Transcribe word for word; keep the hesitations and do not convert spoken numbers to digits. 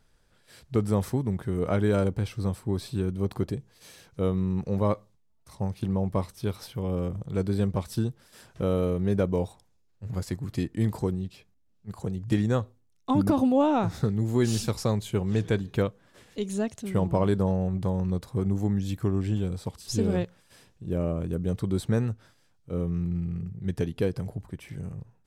d'autres infos, donc euh, allez à la pêche aux infos aussi euh, de votre côté. Euh, on va tranquillement partir sur euh, la deuxième partie, euh, mais d'abord, on va s'écouter une chronique, une chronique d'Elina. Encore moi. Un nouveau émissaire Sound sur Metallica. Exactement. Tu en parlais dans, dans notre nouveau Musicologie euh, sorti C'est vrai. Euh, il y a, il y a bientôt deux semaines. Euh, Metallica est un groupe que tu, euh,